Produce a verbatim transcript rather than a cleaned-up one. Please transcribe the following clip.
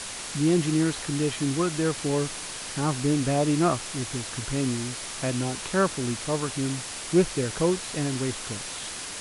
The engineer's condition would therefore have been bad enough if his companions had not carefully covered him with their coats and waistcoats.